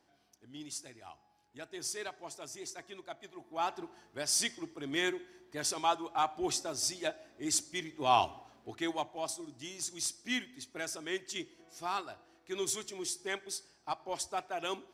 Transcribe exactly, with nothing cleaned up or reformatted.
ministerial. E a terceira apostasia está aqui no capítulo quatro, versículo primeiro, que é chamado a apostasia espiritual. Porque o apóstolo diz, o Espírito expressamente fala, que nos últimos tempos apostatarão